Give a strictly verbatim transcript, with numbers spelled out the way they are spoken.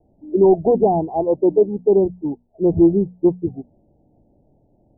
you know, go there and, and authentically tell them to, you know, to reach those people.